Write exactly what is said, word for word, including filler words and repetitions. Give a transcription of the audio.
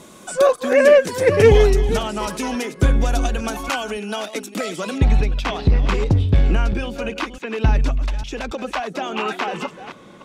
Nah, nah, do make bread while the other man snoring. Now it explains why them niggas ain't charting. Nine bills for the kicks and they like, should I couple size down or a size up?